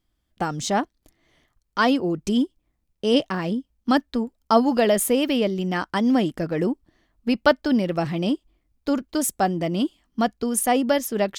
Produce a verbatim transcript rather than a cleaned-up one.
ದತ್ತಾಂಶ, IoT, AI ಮತ್ತು ಅವುಗಳ ಸೇವೆಯಲ್ಲಿನ ಅನ್ವಯಿಕಗಳು, ವಿಪತ್ತು ನಿರ್ವಹಣೆ, ತುರ್ತು ಸ್ಪಂದನೆ ಮತ್ತು ಸೈಬರ್ ಸುರಕ್ಷತೆಯ